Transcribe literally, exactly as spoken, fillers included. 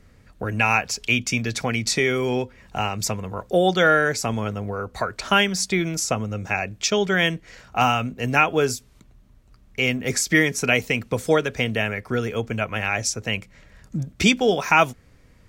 were not eighteen to twenty-two. Um, some of them were older. Some of them were part-time students. Some of them had children. Um, and that was an experience that I think before the pandemic really opened up my eyes to think people have